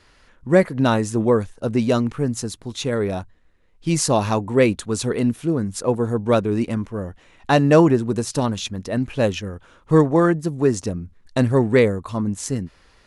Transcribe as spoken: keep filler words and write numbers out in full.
recognized the worth of the young Princess Pulcheria. He saw how great was her influence over her brother the Emperor, and noted with astonishment and pleasure her words of wisdom and her rare common sense.